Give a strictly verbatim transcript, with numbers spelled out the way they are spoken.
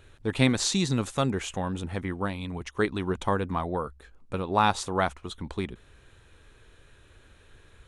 There came a season of thunderstorms and heavy rain, which greatly retarded my work, but at last the raft was completed.